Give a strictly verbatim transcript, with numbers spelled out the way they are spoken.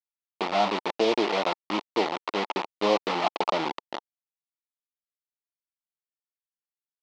Ave heri era Cristo o precursor del Apocalypse.